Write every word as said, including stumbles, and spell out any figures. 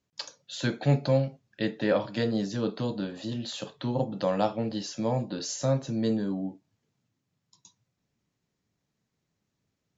Ce canton était organisé autour de Ville-sur-Tourbe dans l'arrondissement de Sainte-Menehould.